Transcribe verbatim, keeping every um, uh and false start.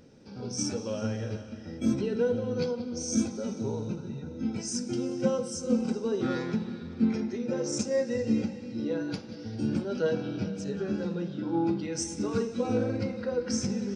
Посылая, не дано нам с тобой скитаться вдвоем. Ты на севере, я на томительном юге, с той поры, как сижу